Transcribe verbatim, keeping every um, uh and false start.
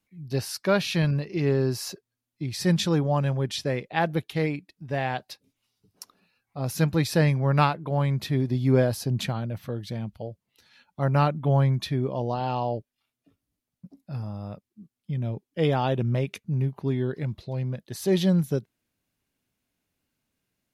discussion is essentially one in which they advocate that uh, simply saying we're not going to, the U S and China, for example, are not going to allow, uh, you know, A I to make nuclear employment decisions, that